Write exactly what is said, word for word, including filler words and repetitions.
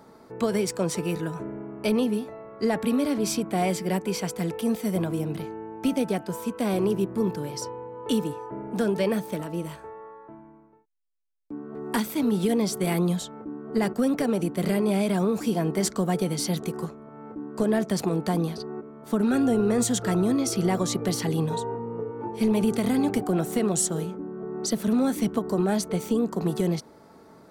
Podéis conseguirlo. En IBI, la primera visita es gratis hasta el quince de noviembre. Pide ya tu cita en ibi punto es. IBI, donde nace la vida. Hace millones de años, la cuenca mediterránea era un gigantesco valle desértico, con altas montañas, formando inmensos cañones y lagos hipersalinos. El Mediterráneo que conocemos hoy se formó hace poco más de cinco millones.